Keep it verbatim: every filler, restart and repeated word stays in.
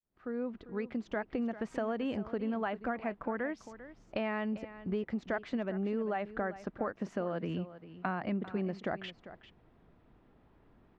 approved reconstructing the facility, including the lifeguard headquarters, and the construction of a new lifeguard support facility uh, in between the structure.